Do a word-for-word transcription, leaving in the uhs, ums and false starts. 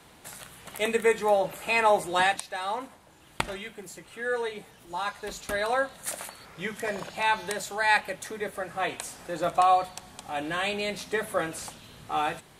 individual panels latch down, so you can securely lock this trailer. You can have this rack at two different heights. There's about a nine inch difference uh,